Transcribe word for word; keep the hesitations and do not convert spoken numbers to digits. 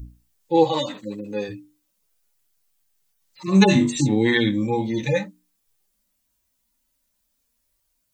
또 하나 더 있는데 삼백육십오 일 묘목이 대